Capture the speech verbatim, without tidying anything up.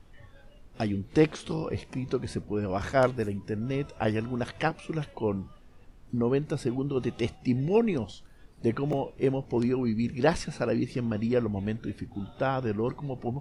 Hay un texto escrito que se puede bajar de la internet. Hay algunas cápsulas con noventa segundos de testimonios de cómo hemos podido vivir gracias a la Virgen María los momentos de dificultad, de dolor, cómo podemos